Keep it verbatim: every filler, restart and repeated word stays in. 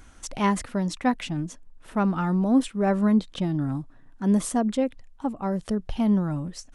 ask for instructions from our most reverend general on the subject of Arthur Penrose.